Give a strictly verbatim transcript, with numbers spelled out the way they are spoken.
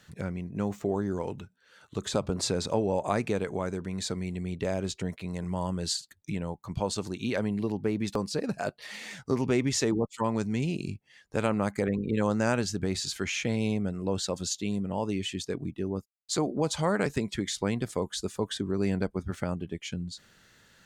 I mean, no four-year-old looks up and says, oh, well, I get it why they're being so mean to me. Dad is drinking and mom is, you know, compulsively eat. I mean, little babies don't say that. Little babies say, what's wrong with me that I'm not getting, you know, and that is the basis for shame and low self-esteem and all the issues that we deal with. So what's hard, I think, to explain to folks, the folks who really end up with profound addictions,